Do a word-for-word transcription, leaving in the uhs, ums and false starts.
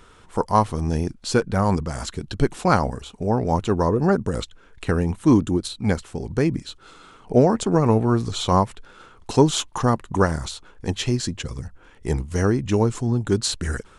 for often they set down the basket to pick flowers or watch a robin redbreast carrying food to its nest full of babies, or to run over the soft, close-cropped grass and chase each other in very joyful and good spirit.